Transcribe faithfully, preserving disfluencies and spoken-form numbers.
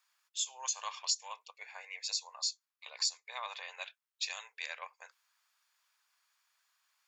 Suur osa rahvast vaatab ühe inimese suunas, kelleks on peatreener Gian Piero Ventura.